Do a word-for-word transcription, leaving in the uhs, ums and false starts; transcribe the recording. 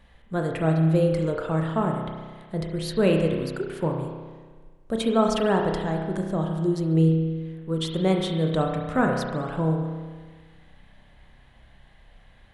Mother tried in vain to look hard-hearted and to persuade that it was good for me, but she lost her appetite with the thought of losing me, which the mention of Doctor Price brought home.